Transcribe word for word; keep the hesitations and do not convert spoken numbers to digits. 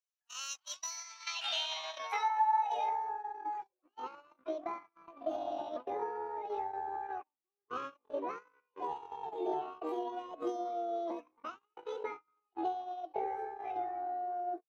Happy birthday to you. Happy birthday to you. Happy birthday, dear Jiaji. Happy birthday to you.